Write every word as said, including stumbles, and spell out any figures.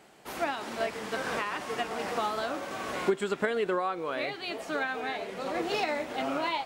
From like the path that we followed. Which was apparently the wrong way. Apparently it's the wrong way. But we're here and wet.